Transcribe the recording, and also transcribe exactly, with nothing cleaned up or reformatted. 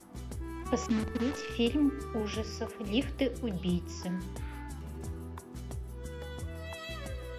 посмотреть фильм ужасов лифты убийцы.